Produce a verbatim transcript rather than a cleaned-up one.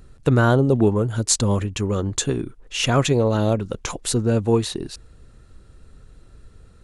The man and the woman had started to run too, shouting aloud at the tops of their voices.